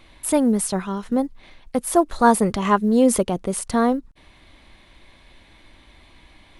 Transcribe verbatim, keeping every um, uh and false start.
Sing, Mister Hoffman. It's so pleasant to have music at this time.